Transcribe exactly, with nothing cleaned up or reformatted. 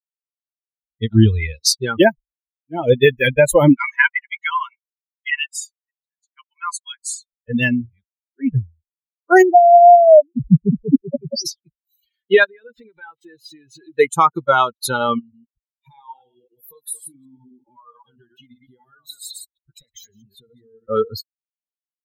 It really is. Yeah. Yeah. No, it, it, that's why I'm, I'm happy to be gone. And it's, it's a couple mouse clicks. And then freedom. Freedom! Yeah, the other thing about this is they talk about um, how folks who are under G D P R's protection, so you're a, a